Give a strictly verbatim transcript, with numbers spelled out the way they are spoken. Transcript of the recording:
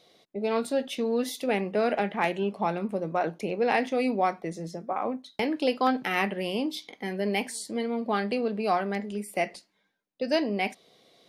You can also choose to enter a title column for the bulk table. I'll show you what this is about. Then click on add range, and the next minimum quantity will be automatically set to the next.